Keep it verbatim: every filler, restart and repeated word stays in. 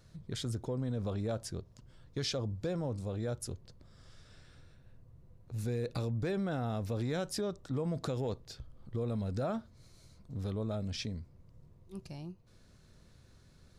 יש לזה כל מיני וריאציות. יש הרבה מאוד וריאציות. והרבה מהווריאציות לא מוכרות, לא למדע ולא לאנשים. אוקיי.